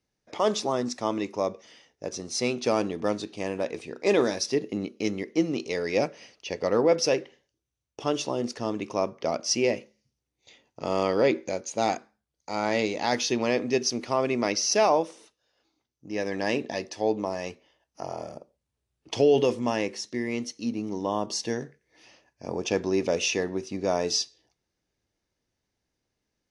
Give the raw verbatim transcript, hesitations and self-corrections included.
Punchlines Comedy Club. That's in Saint John, New Brunswick, Canada. If you're interested and in, in, you're in the area, check out our website, punchlines comedy club dot c a. All right, that's that. I actually went out and did some comedy myself the other night. I told my uh, told of my experience eating lobster, uh, which I believe I shared with you guys